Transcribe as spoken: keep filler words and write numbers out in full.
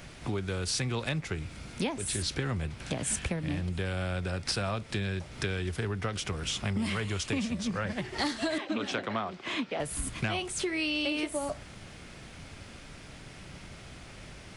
with a single entry. Yes. Which is Pyramid. Yes, Pyramid. And uh, that's out at uh, your favorite drugstores. I mean, radio stations, right? Go check them out. Yes. Now, thanks, Therese. Thank you.